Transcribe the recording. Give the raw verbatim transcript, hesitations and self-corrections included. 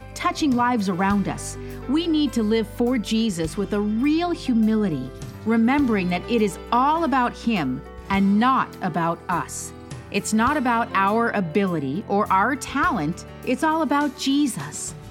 touching lives around us. We need to live for Jesus with a real humility, remembering that it is all about Him and not about us. It's not about our ability or our talent. It's all about Jesus.